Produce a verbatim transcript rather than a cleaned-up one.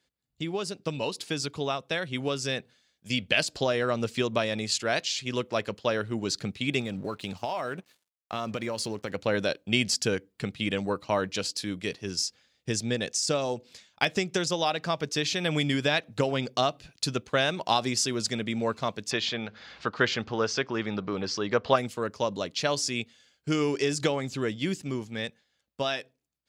He wasn't the most physical out there. He wasn't the best player on the field by any stretch. He looked like a player who was competing and working hard, um, but he also looked like a player that needs to compete and work hard just to get his his minutes. So I think there's a lot of competition, and we knew that going up to the Prem. Obviously was going to be more competition for Christian Pulisic leaving the Bundesliga, playing for a club like Chelsea, who is going through a youth movement. But